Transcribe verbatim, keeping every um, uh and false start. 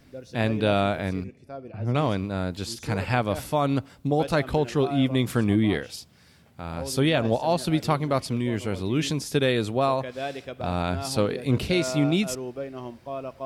and uh, and I don't know, and uh, just kind of have a fun multicultural evening for New Year's. Uh, so yeah, and we'll also be talking about some New Year's resolutions today as well. Uh, so in case you need